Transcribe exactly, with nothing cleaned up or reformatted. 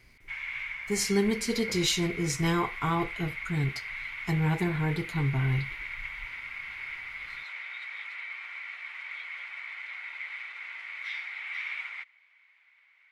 This limited edition is now out of print and rather hard to come by.